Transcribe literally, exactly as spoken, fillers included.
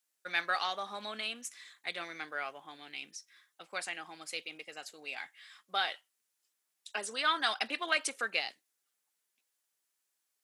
remember all the Homo names. I don't remember all the Homo names. Of course, I know Homo sapien because that's who we are. But as we all know, and people like to forget,